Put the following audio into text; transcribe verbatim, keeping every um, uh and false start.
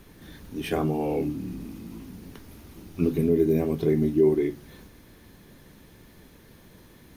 diciamo, quello che noi riteniamo tra i migliori